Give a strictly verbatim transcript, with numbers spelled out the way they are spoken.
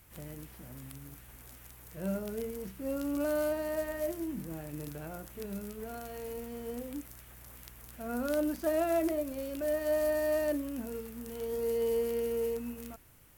and some going through lines I'm about to write concerning a man whose name